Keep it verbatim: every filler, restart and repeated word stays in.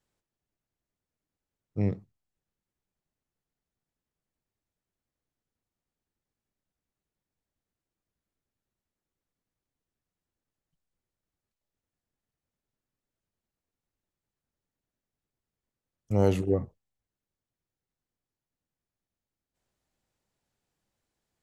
Mm. Ouais, je vois.